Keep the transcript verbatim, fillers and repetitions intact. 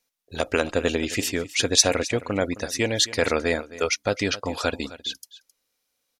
La planta del edificio se desarrolló con habitaciones que rodean dos patios con jardines.